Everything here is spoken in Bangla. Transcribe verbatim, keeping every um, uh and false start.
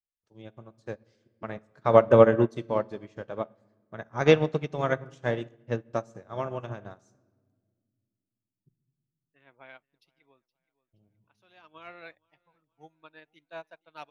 তুমি এখন হচ্ছে মানে খাবার-দাবারের রুচি পাওয়ার যে বিষয়টা বা মানে আগের মতো কি তোমার এখন শারীরিক হেলথ আছে? আমার মনে হয় না আছে। হ্যাঁ ভাই আপনি ঠিকই বলছেন। আসলে আমার এখন ঘুম মানে তিনটা চারটা না